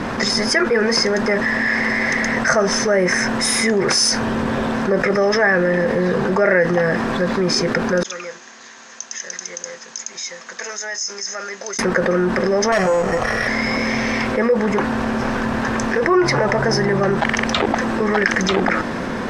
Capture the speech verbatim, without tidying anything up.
Затем, и у нас сегодня Half-Life Source. Мы продолжаем угорать на, над миссией под названием, сейчас где эта миссия, которая называется Незваный гость, на котором мы продолжаем. И мы будем... Вы помните, мы показывали вам ролик, где